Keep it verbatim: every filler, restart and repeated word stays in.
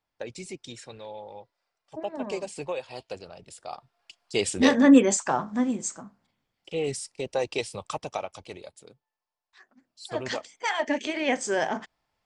一時期、その、う肩掛けがん。すごい流行ったじゃないですか。ケースな、で。何ですか何ですか？ケース、携帯ケースの肩から掛けるやつ。ショあ、ルダー。肩からかけるやつ。あ、